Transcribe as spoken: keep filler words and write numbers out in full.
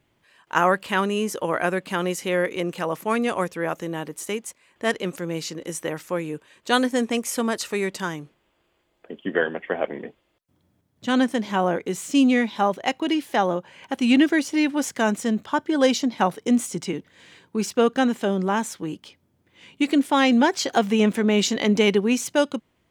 our counties or other counties here in California or throughout the United States, that information is there for you. Jonathan, thanks so much for your time. Thank you very much for having me. Jonathan Heller is Senior Health Equity Fellow at the University of Wisconsin Population Health Institute. We spoke on the phone last week. You can find much of the information and data we spoke about